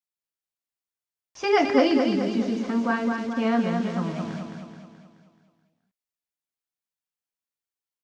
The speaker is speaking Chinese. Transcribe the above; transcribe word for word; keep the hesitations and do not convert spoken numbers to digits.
现在可以的，你就去参观天安门这种。